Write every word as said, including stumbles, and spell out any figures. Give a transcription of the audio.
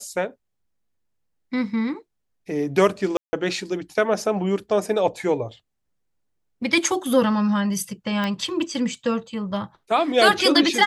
Hı hı. e, dört yılda beş yılda bitiremezsen bu yurttan seni atıyorlar. Bir de çok zor ama mühendislikte yani. Kim bitirmiş dört yılda? Tamam yani Dört yılda bitiren